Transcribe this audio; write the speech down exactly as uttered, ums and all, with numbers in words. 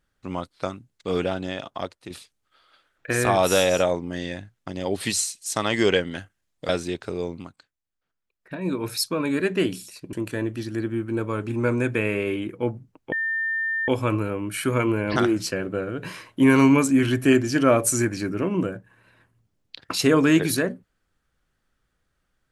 durmaktan böyle hani aktif sahada yer Evet. almayı hani ofis sana göre mi beyaz yakalı olmak? Kanka ofis bana göre değil. Çünkü hani birileri birbirine bağır bilmem ne bey, o, o hanım, şu hanım diye içeride abi. İnanılmaz irrite edici, rahatsız edici durum da. Şey olayı güzel.